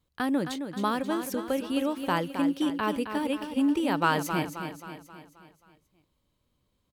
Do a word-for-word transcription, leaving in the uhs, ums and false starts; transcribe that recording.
अनुज Marvel super hero falcon की आधिकारिक हिंदी आवाज हैं।